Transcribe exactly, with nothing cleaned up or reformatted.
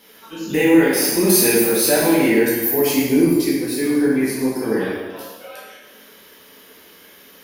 They were exclusive for several years before she moved to pursue her musical career.